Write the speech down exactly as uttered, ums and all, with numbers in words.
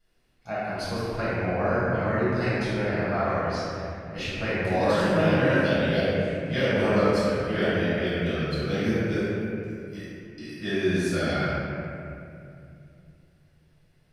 I, I'm supposed to play more. I'm already playing two and a half hours. I should play more. That's fine. You're fine. You gotta, you gotta build up to it. You gotta, you gotta build up to it. Like the, the it, it is. Uh,